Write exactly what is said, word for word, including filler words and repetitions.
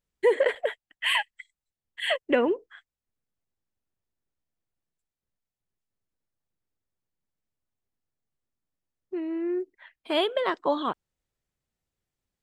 Đúng. Ừm, thế mới là câu hỏi.